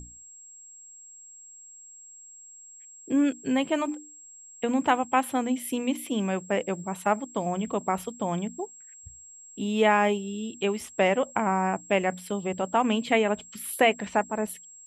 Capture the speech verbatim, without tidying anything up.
Hum, nem que eu não, eu não tava passando em cima e cima. Eu, pe- eu passava o tônico, eu passo o tônico, e aí eu espero a pele absorver totalmente, aí ela, tipo, seca, sabe? Parece.